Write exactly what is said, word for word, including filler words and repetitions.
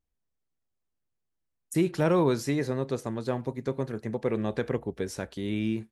Sí, claro, pues sí, eso nosotros estamos ya un poquito contra el tiempo, pero no te preocupes, aquí